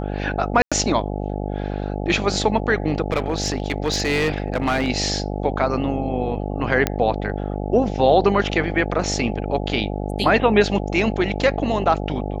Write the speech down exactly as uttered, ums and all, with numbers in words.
Mas assim, ó, deixa eu fazer só uma pergunta pra você, que você é mais focada no, no Harry Potter. O Voldemort quer viver pra sempre, ok. Sim. Mas ao mesmo tempo ele quer comandar tudo.